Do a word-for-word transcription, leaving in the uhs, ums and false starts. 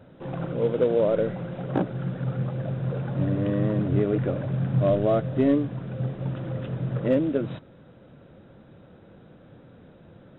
over the water. And here we go. All locked in. End of